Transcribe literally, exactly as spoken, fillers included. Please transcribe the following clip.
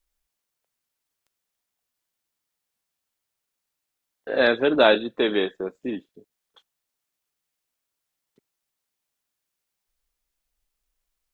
É verdade, T V, você assiste?